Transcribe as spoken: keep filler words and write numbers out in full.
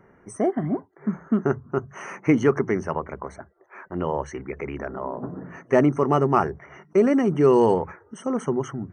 Será, ¿eh? Y yo que pensaba otra cosa. No, Silvia, querida, no. Te han informado mal. Elena y yo solo somos un